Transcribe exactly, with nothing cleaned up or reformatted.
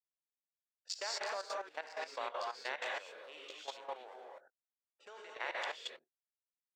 Staff Sergeant Testing Box of National Age twenty-four. Killed in action.